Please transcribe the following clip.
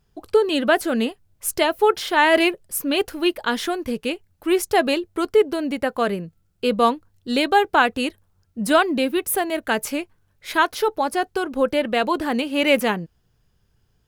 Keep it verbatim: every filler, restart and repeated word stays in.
উক্ত নির্বাচনে স্ট্যাফোর্ডশায়ারের স্মেথউইক আসন থেকে ক্রিস্টাবেল প্রতিদ্বন্দ্বিতা করেন এবং লেবার পার্টির জন ডেভিডসনের কাছে সাতশো পঁচাত্তর ভোটের ব্যবধানে হেরে যান।